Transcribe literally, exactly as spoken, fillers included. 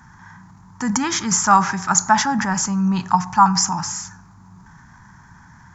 The dish is served with a special dressing made of plum sauce.